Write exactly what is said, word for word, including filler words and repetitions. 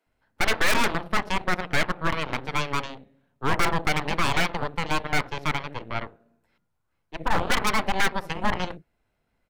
తన ప్రేమ municipal chairperson ప్రయత్నించడమే మంచిదైందని, ఓటర్లు తన మీద ఎలాంటి ఒత్తిడి లేకుండా చేశారని తెలిపారు. ఇప్పుడు ఉమ్మడి మెదక్ జిల్లాకు సింగూరు